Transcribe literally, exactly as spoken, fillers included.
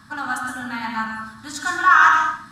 వస్తువులు ఉన్నాయన్నారు. రుచికొండలో